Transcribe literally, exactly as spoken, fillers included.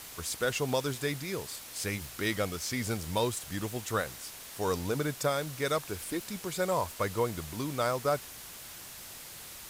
For special Mother's Day deals, save big on the season's most beautiful trends. For a limited time, get up to fifty percent off by going to Blue Nile dot com.